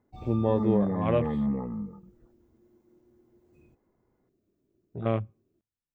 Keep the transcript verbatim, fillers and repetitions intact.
في الموضوع، معرفش. اه